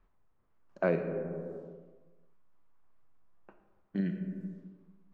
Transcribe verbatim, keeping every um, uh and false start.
ايوه. مم.